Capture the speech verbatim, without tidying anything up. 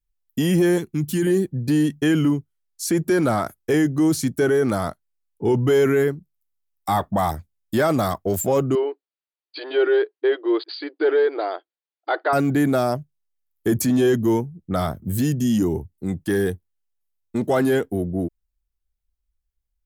ihe nkiri dị elu site na ego sitere na obere akpa yana ụfọdụ tinyere ego sitere na aka ndị na-etinye ego na vidiyo nke nkwanye ùgwù.